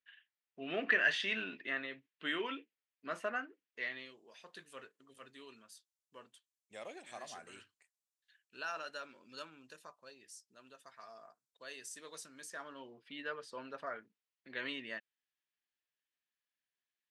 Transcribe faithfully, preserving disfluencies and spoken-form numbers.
وممكن أشيل يعني بيول مثلا يعني واحط جفارديول مثلا برضو. يا راجل حرام يعني عليك. لا لا ده ده مدافع كويس، ده مدافع كويس. سيبك بس من ميسي عمله فيه ده، بس هو مدافع جميل يعني.